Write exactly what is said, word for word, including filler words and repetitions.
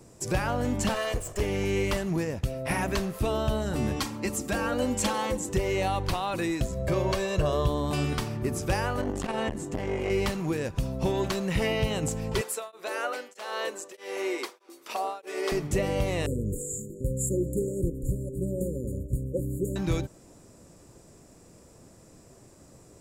It's Valentine's Day and we're having fun. It's Valentine's Day, our party's going on. It's Valentine's Day and we're holding hands. It's our Valentine's Day party dance. So get a partner, a friend or